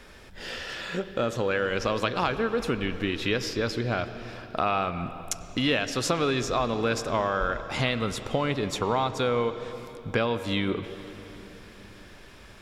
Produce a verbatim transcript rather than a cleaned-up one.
That's hilarious. I was like, oh, I've never been to a nude beach. Yes, yes, we have. Um, yeah, so some of these on the list are Hanlan's Point in Toronto, Bellevue